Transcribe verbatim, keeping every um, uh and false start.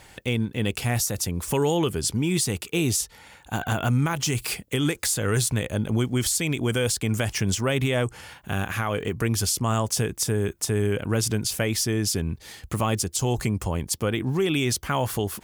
in, in a care setting. For all of us, music is a, a magic elixir, isn't it? And we, we've seen it with Erskine Veterans Radio, uh, how it, it brings a smile to, to, to residents' faces and provides a talking point. But it really is powerful